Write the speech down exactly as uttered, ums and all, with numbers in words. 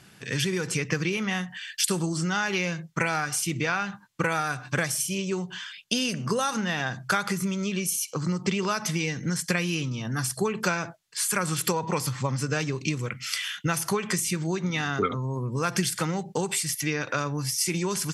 живете это время, что вы узнали про себя, про Россию. И главное, как изменились внутри Латвии настроения, насколько... Сразу сто вопросов вам задаю, Ивар. Насколько сегодня да. в латышском обществе всерьез